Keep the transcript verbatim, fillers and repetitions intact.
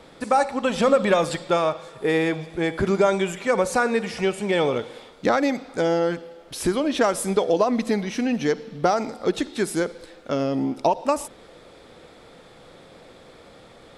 Belki burada Jana birazcık daha e, e, kırılgan gözüküyor ama sen ne düşünüyorsun genel olarak? Yani e, sezon içerisinde olan biteni düşününce ben açıkçası e, Atlas